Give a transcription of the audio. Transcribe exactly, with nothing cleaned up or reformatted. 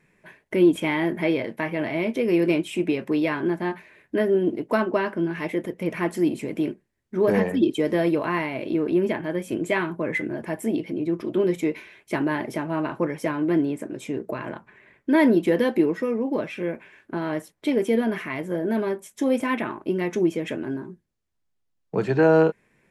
跟以前他也发现了，哎，这个有点区别不一样。那他那刮不刮，可能还是得得他自己决定。如果他自对，己觉得有碍，有影响他的形象或者什么的，他自己肯定就主动的去想办想方法，或者像问你怎么去刮了。那你觉得，比如说，如果是呃这个阶段的孩子，那么作为家长应该注意些什么呢？我觉得。